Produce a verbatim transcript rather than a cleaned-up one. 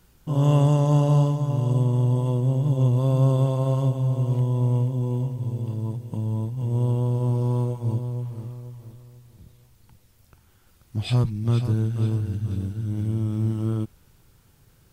محمد